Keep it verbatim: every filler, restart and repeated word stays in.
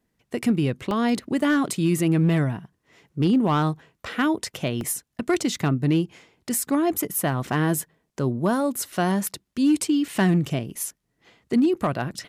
that can be applied without using a mirror. Meanwhile, Poutcase, a British company, describes itself as the world's first beauty phone case. The new product